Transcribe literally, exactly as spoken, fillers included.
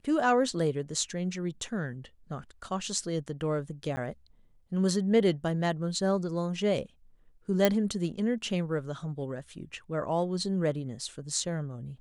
Two hours later the stranger returned, knocked cautiously at the door of the garret, and was admitted by Mademoiselle de Langeais, who led him to the inner chamber of the humble refuge, where all was in readiness for the ceremony.